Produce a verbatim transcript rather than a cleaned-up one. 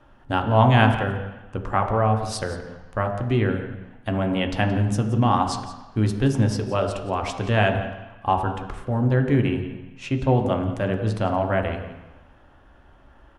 Not long after, the proper officer brought the bier, and when the attendants of the mosque, whose business it was to wash the dead, offered to perform their duty, she told them that it was done already.